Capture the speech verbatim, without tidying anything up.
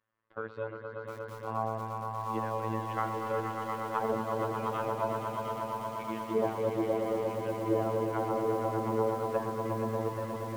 person, um, you know, in his childhood. I don't know, I don't know, yeah, yeah, yeah, yeah, yeah, yeah, yeah, yeah, yeah, yeah, yeah, yeah, yeah, yeah,